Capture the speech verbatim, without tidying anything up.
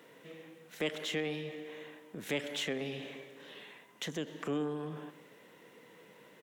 Victory, victory to the Guru.